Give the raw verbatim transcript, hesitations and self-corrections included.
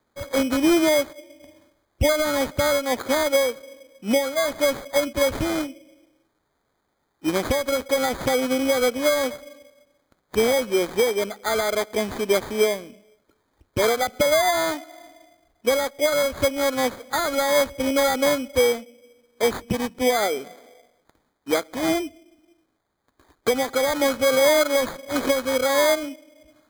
individuos puedan estar enojados, molestos entre sí, y nosotros con la sabiduría de Dios, que ellos lleguen a la reconciliación. Pero la pelea de la cual el Señor nos habla es primeramente espiritual. Y aquí, como acabamos de leer, los hijos de Israel